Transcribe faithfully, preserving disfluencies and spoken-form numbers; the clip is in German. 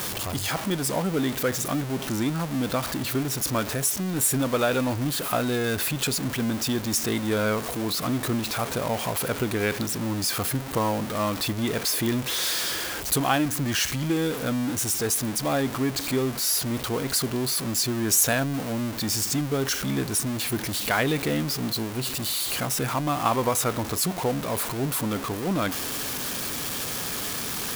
dran. Ich habe mir das auch überlegt, weil ich das Angebot gesehen habe und mir dachte, ich will das jetzt mal testen. Es sind aber leider noch nicht alle Features implementiert, die Stadia groß angekündigt hatte. Auch auf Apple-Geräten ist immer noch nicht verfügbar und äh, T V-Apps fehlen. Zum einen sind die Spiele, ähm, es ist Destiny zwei, Grid, Guilds, Metro Exodus und Serious Sam und diese SteamWorld-Spiele, das sind nicht wirklich geile Games und so richtig krasse Hammer, aber was halt noch dazu kommt, aufgrund von der Corona-